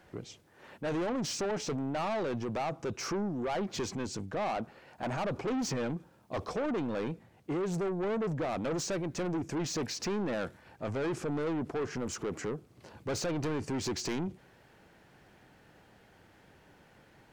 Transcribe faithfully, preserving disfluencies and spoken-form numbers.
Now, the only source of knowledge about the true righteousness of God and how to please Him accordingly is the Word of God. Notice Second Timothy three sixteen there, a very familiar portion of Scripture. But Second Timothy three sixteen,